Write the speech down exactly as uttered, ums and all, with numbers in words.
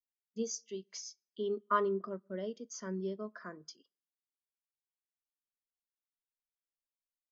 districts in unincorporated San Diego County.